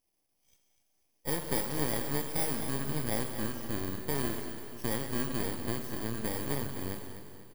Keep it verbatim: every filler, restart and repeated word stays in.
而本末来说，它已经一来时只被前十者所使用的任何